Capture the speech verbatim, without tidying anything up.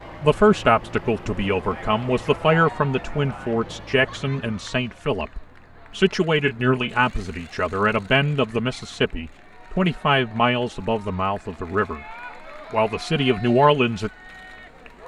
The first obstacle to be overcome was the fire from the twin forts Jackson and Saint Philip. Situated nearly opposite each other at a bend of the Mississippi, twenty-five miles above the mouth of the river. While the city of New Orleans